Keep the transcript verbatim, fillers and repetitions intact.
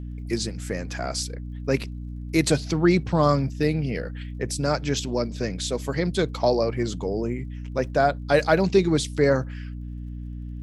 isn't fantastic. Like, it's a three-pronged thing here. It's not just one thing. So for him to call out his goalie like that, I, I don't think it was fair